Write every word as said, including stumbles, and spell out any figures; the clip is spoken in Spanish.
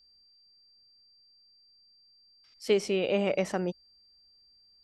Sí, sí, es esa misma.